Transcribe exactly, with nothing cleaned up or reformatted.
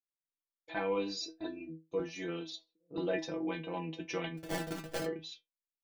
Powers and Bogios later went on to join Golden Arrows.